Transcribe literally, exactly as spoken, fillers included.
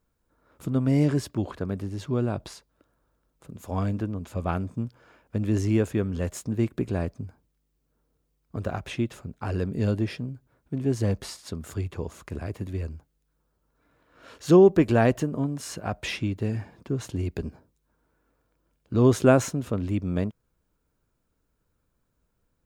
Von der Meeresbucht am Ende des Urlaubs, von Freunden und Verwandten, wenn wir sie auf ihrem letzten Weg begleiten. Und der Abschied von allem Irdischen, wenn wir selbst zum Friedhof geleitet werden. So begleiten uns Abschiede durchs Leben. Loslassen von lieben Menschen,